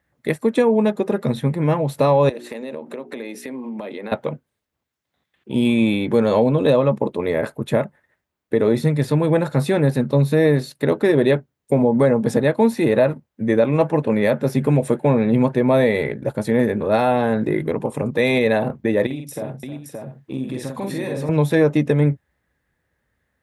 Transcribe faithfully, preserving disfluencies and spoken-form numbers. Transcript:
He escuchado una que otra canción que me ha gustado del género, creo que le dicen vallenato. Y bueno, aún no le he dado la oportunidad de escuchar, pero dicen que son muy buenas canciones, entonces creo que debería, como, bueno, empezaría a considerar de darle una oportunidad, así como fue con el mismo tema de las canciones de Nodal, de Grupo Frontera, de Yaritza, y quizás considere eso, no sé, a ti también.